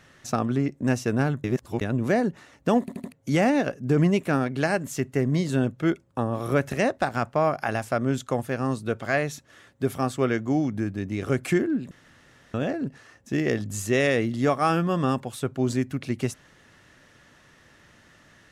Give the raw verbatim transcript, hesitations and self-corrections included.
L'Assemblée nationale est trop nouvelle. Donc, hier, Dominique Anglade s'était mise un peu en retrait par rapport à la fameuse conférence de presse de François Legault de, de, des reculs. Elle, tu sais, elle disait, il y aura un moment pour se poser toutes les questions.